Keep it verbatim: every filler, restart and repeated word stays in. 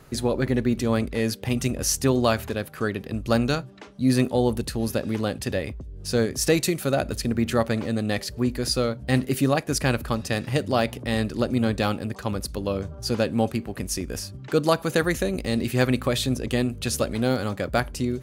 is what we're going to be doing is painting a still life that I've created in Blender using all of the tools that we learned today. So stay tuned for that. That's going to be dropping in the next week or so. And if you like this kind of content, hit like and let me know down in the comments below so that more people can see this. Good luck with everything. And if you have any questions, again, just let me know and I'll get back to you.